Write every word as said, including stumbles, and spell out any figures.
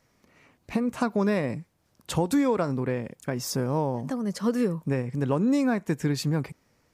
펜타곤의 저도요라는 노래가 있어요. 펜타곤의 저도요. 네, 근데 러닝할 때 들으시면